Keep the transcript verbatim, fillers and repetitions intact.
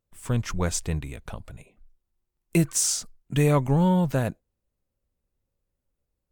French West India Company. It's des Argrands that